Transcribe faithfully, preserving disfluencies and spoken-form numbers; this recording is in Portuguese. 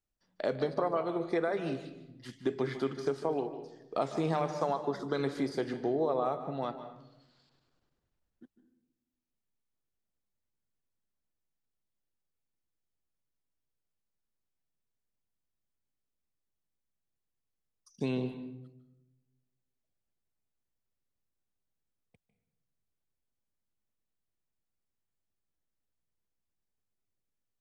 É bem provável que eu queira ir, de- depois de tudo que você falou. Assim, em relação a custo-benefício, é de boa lá, como é? Sim.